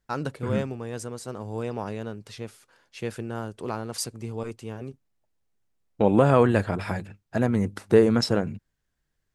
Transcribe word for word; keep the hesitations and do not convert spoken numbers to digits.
عندك هواية مهم. مميزة مثلا او هواية معينة انت شايف شايف انها تقول على نفسك دي هوايتي يعني؟ والله هقول لك على حاجة. أنا من ابتدائي مثلا